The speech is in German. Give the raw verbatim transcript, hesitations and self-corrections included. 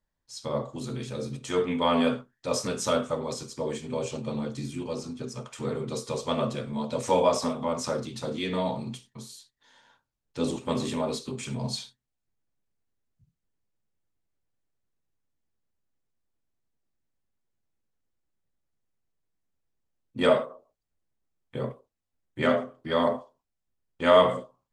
Es war gruselig. Also die Türken waren ja das eine Zeit lang, was jetzt, glaube ich, in Deutschland dann halt die Syrer sind jetzt aktuell. Und das, das wandert ja immer. Davor war es dann- waren es halt die Italiener und das, da sucht man sich immer das Grüppchen aus. Ja, ja, ja, ja, ja.